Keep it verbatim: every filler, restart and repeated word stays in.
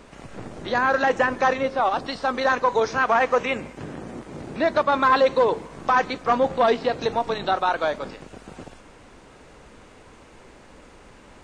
यहाँहरूलाई जानकारी नै छ, अस्ति संविधानको घोषणा भएको दिन नेकपा मालेको पार्टी प्रमुखको हैसियतले म पनि दरबार गएको थिएँ।